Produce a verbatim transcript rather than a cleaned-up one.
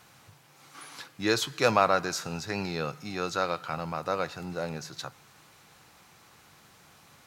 예수께 말하되 선생이여 이 여자가 간음하다가 현장에서 잡